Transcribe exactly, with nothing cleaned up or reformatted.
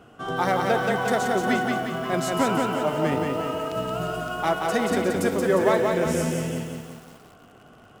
I have let you test the weak and strength of me. I've tasted the tip of your rightness.